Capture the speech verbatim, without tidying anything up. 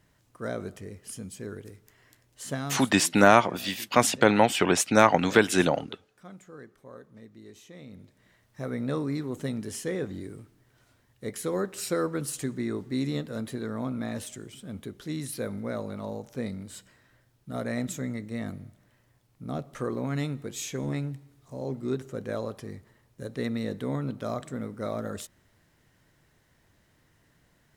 Food et Snarr vivent principalement sur les Snarr en Nouvelle-Zélande. Exhort servants to be obedient unto their own masters, and to please them well in all things, not answering again, not purloining, but showing all good fidelity, that they may adorn the doctrine of God our